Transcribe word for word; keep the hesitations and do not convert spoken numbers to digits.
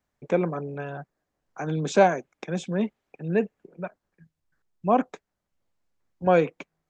بيتكلم عن عن المساعد، كان اسمه ايه؟ كان نيد؟ لا، مارك. مايك.